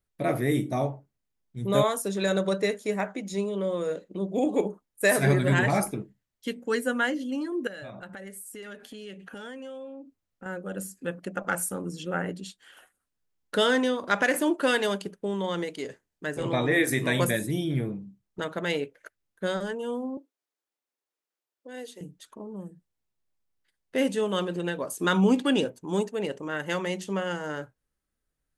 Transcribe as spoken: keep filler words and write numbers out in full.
para ver e tal. Então, Nossa, Juliana, eu botei aqui rapidinho no, no Google, Serra do Serra Rio do do Rio do Rastro. Rastro? Que coisa mais linda! Ah, Apareceu aqui Canyon. Ah, agora é porque tá passando os slides. Canyon. Apareceu um Canyon aqui com o nome aqui, mas eu não, Fortaleza, não Itaim consigo. Bezinho. Não, calma aí. Canyon. Ué, gente, qual o nome? Perdi o nome do negócio. Mas muito bonito, muito bonito. Mas realmente uma,